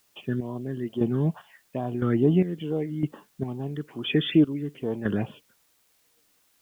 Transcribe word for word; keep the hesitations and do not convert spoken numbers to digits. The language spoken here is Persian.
که معامل گنو در لایه اجرایی مانند پوششی روی کرنل است.